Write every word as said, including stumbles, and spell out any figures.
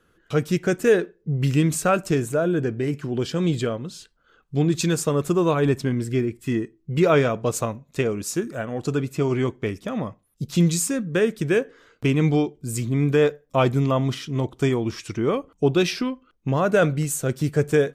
hakikate bilimsel tezlerle de belki ulaşamayacağımız, bunun içine sanatı da dahil etmemiz gerektiği bir ayağa basan teorisi. Yani ortada bir teori yok belki ama. İkincisi belki de benim bu zihnimde aydınlanmış noktayı oluşturuyor. O da şu: madem biz hakikate